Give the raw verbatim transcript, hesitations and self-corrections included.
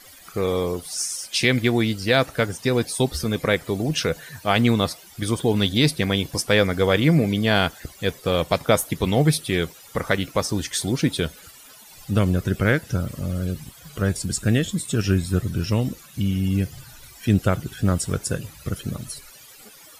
с чем его едят, как сделать собственный проект лучше. Они у нас, безусловно, есть, и мы о них постоянно говорим. У меня это подкаст типа новости. Проходите по ссылочке, слушайте. Да, у меня три проекта. Проект бесконечности, жизнь за рубежом и FinTarget, финансовая цель, про финансы.